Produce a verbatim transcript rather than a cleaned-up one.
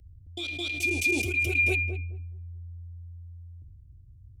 One, two, two, three, three, three.